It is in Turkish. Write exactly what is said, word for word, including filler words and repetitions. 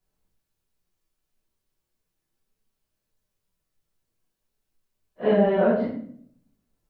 Ee, açık